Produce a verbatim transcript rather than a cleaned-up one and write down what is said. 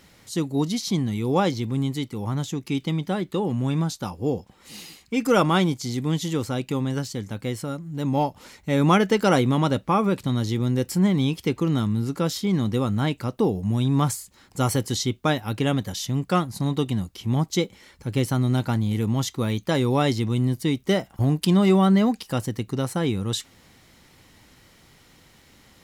そしてご自身の弱い自分についてお話を聞いてみたいと思いました。ほう。いくら毎日自分史上最強を目指している武井さんでも、えー、生まれてから今までパーフェクトな自分で常に生きてくるのは難しいのではないかと思います。挫折、失敗、諦めた瞬間、その時の気持ち、武井さんの中にいるもしくはいた弱い自分について本気の弱音を聞かせてください。よろしく。